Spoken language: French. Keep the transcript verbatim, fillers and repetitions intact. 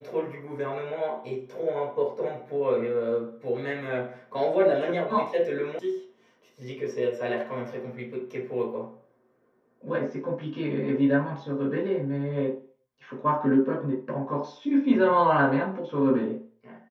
contrôle du gouvernement est trop important pour, euh, pour même... euh, quand on voit la manière dont ils traitent le monde, tu te dis que c'est- ça a l'air quand même très compliqué pour eux, quoi. Ouais, c'est compliqué évidemment de se rebeller, mais il faut croire que le peuple n'est pas encore suffisamment dans la merde pour se rebeller. Ouais.